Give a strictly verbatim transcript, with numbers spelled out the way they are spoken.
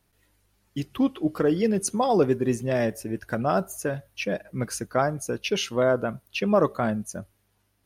І тут українець мало відрізняється від канадця, чи мексиканця, чи шведа, чи марокканця